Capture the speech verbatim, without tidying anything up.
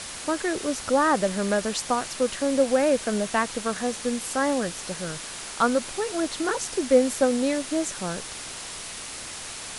Margaret was glad that her mother's thoughts were turned away from the fact of her husband's silence to her on the point which must have been so near his heart.